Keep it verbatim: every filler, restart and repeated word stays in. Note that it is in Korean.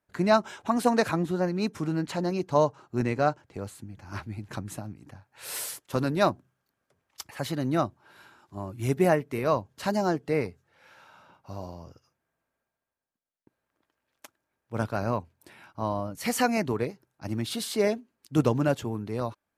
그냥 황성대 강소사님이 부르는 찬양이 더 은혜가 되었습니다. 아멘. 감사합니다. 저는요, 사실은요, 어, 예배할 때요, 찬양할 때, 어, 뭐랄까요, 어, 세상의 노래, 아니면 씨씨엠도 너무나 좋은데요.